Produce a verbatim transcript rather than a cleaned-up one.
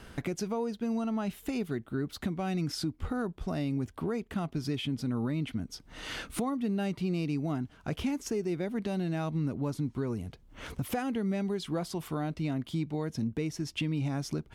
Jackets have always been one of my favorite groups, combining superb playing with great compositions and arrangements. Formed in nineteen eighty-one, I can't say they've ever done an album that wasn't brilliant. The founder members, Russell Ferrante on keyboards and bassist Jimmy Haslip,